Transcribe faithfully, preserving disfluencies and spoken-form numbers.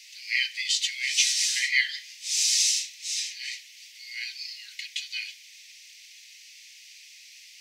We had these two inches right here. Okay, go ahead and mark it to the